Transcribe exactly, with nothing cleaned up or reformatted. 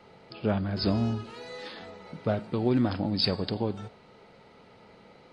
رمضان و به قول محمود جواد آقا